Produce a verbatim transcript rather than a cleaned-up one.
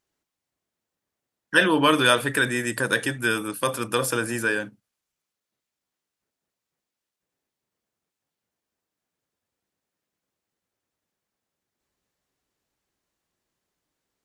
حلو برضو على فكرة، دي دي كانت اكيد فترة دراسة لذيذة يعني.